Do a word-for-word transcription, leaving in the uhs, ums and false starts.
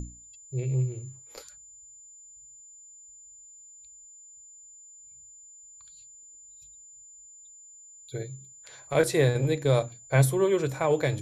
嗯嗯嗯。对，而且那个反正苏州就是它，我感觉。